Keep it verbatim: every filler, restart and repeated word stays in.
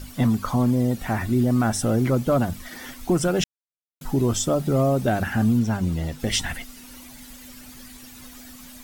امکان تحلیل مسائل را دارند. گزارش پوراستاد را در همین زمینه بشنوید.